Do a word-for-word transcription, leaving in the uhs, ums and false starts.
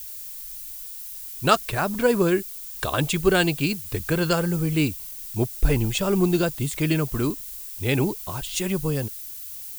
నా cab driver కాంచీపురానికి దగ్గర దారిలో వెళ్లి ముప్పై నిమిషాలు ముందుగా తీసుకెళ్లినప్పుడు నేను ఆశ్చర్యపోయాను!